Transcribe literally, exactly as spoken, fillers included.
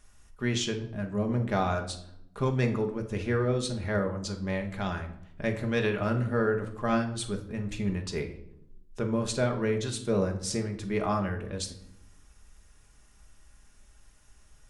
Grecian and Roman gods commingled with the heroes and heroines of mankind and committed unheard of crimes with impunity, the most outrageous villain seeming to be honored as